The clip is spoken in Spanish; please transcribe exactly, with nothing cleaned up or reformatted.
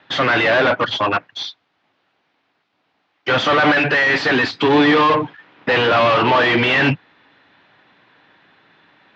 personalidad de la persona. Pues. Yo solamente es el estudio de los movimientos